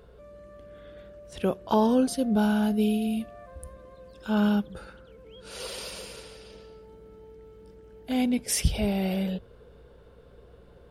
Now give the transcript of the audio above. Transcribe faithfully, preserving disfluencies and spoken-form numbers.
through all the body, up, and exhale